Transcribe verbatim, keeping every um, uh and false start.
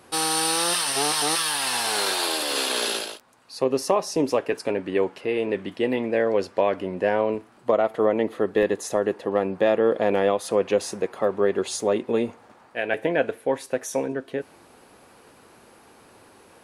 So the sauce seems like it's going to be okay. In the beginning there was bogging down, but after running for a bit it started to run better, and I also adjusted the carburetor slightly. And I think that the Force Tech cylinder kit